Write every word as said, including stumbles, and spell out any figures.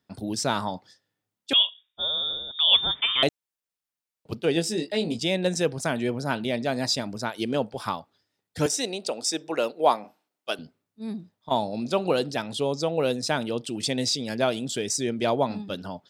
菩萨哈，就不对，就是哎，你今天认识的菩萨，你觉得菩萨很厉害，你叫人家信仰菩萨也没有不好，可是你总是不能忘本。嗯，哦，我们中国人讲说，中国人像有祖先的信仰叫饮水思源，不要忘本、嗯、哦。